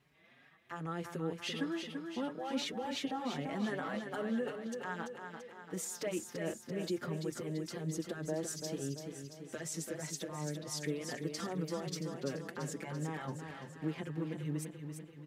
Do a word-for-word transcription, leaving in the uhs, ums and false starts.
And I thought, should I? Why, why, should, why should I? And then I, I looked at the state that Mediacom was in in terms of diversity versus the rest of our industry. And at the time of writing the book, as again now, we had a woman who was